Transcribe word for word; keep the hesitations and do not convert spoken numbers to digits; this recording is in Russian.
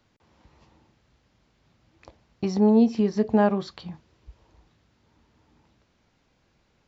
изменить язык на русский